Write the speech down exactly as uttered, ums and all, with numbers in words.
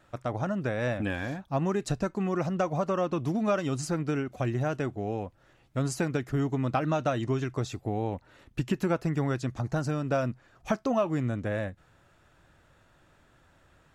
같다고 하는데 네. 아무리 재택근무를 한다고 하더라도 누군가는 연수생들 관리해야 되고 연수생들 교육은 날마다 이루어질 것이고 빅히트 같은 경우에 지금 방탄소년단 활동하고 있는데